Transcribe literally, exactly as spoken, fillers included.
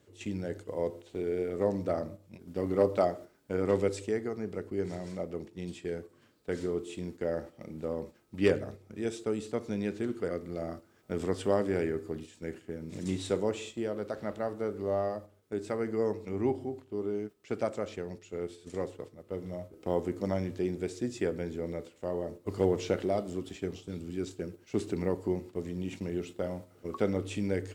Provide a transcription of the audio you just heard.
odcinek od Ronda do Grota Roweckiego, no i brakuje nam na domknięcie tego odcinka do Bielan. Jest to istotne nie tylko dla Wrocławia i okolicznych miejscowości, ale tak naprawdę dla całego ruchu, który przetacza się przez Wrocław. Na pewno po wykonaniu tej inwestycji, a będzie ona trwała około trzech lat, w dwa tysiące dwudziestym szóstym roku powinniśmy już ten, ten odcinek